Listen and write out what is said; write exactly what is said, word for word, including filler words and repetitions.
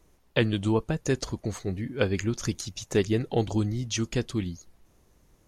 Elle ne doit pas être confondue avec l'autre équipe italienne Androni Giocattoli.